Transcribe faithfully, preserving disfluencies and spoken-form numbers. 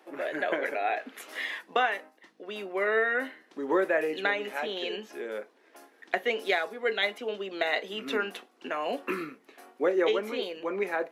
But no, we're not. But we were... We were that age nineteen. When we had kids, yeah. I think, yeah, we were nineteen when we met. He mm. turned... No. Wait, yeah, when we, when we had